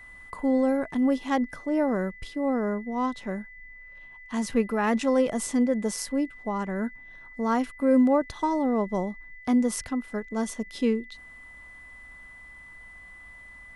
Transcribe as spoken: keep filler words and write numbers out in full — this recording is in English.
cooler, and we had clearer, purer water. As we gradually ascended the sweet water, life grew more tolerable and discomfort less acute.